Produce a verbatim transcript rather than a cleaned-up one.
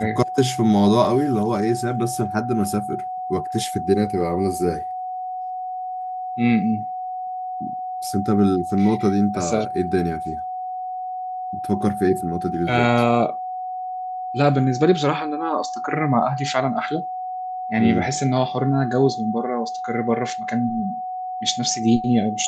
فكرتش في الموضوع قوي اللي هو ايه، ساب بس لحد ما اسافر واكتشف الدنيا تبقى عامله ازاي. امم بس انت بال... في النقطه دي انت بس ايه الدنيا فيها؟ بتفكر في ايه في النقطه دي بالذات؟ آه لا، بالنسبه لي بصراحه ان انا استقر مع اهلي فعلا احلى. يعني امم. بحس ان هو حوار ان انا اتجوز من بره واستقر بره في مكان مش نفس ديني او مش